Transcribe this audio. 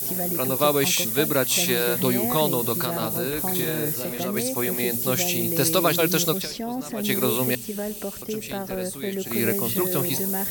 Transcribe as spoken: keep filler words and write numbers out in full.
Planowałeś wybrać się do Yukonu, do Kanady, gdzie zamierzałeś swoje umiejętności testować, ale też no, chciałeś poznawać, jak rozumiem, o czym się interesujesz, czyli rekonstrukcją historii.